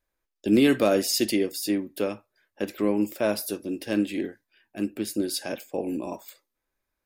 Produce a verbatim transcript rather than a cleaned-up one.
The nearby city of Ceuta had grown faster than Tangier, and business had fallen off.